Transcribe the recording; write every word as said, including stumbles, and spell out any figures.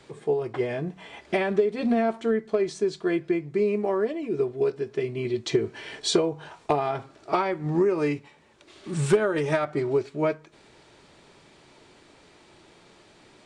full again, and they didn't have to replace this great big beam or any of the wood that they needed to. So uh, I'm really very happy with what